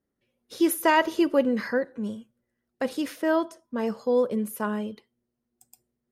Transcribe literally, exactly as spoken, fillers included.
He said he wouldn't hurt me, but he filled my whole inside.